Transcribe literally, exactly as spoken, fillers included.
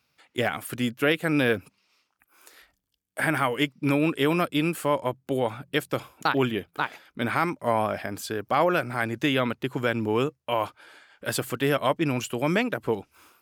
Ja, fordi Drake, han, øh, han har jo ikke nogen evner inden for at bore efter nej, olie. Nej. Men ham og hans bagland har en idé om, at det kunne være en måde at altså, få det her op i nogle store mængder på.